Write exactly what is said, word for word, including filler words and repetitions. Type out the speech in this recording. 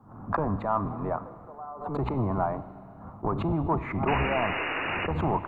更加明亮。这些年来，我经历过许多黑暗，但是我